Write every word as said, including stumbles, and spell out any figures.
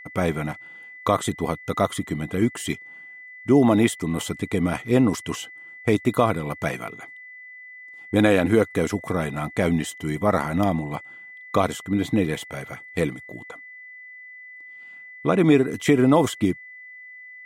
päivänä kaksituhattakaksikymmentäyksi Duuman istunnossa tekemä ennustus heitti kahdella päivällä. Venäjän hyökkäys Ukrainaan käynnistyi varhain aamulla kahdeskymmenesneljäs päivä helmikuuta. Vladimir Žirinovski